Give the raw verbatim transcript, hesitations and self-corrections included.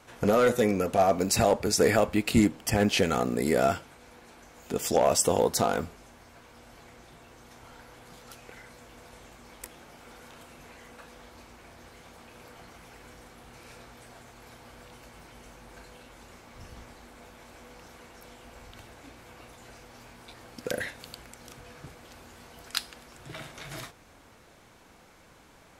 Another thing the bobbins help is they help you keep tension on the uh, the floss the whole time. There.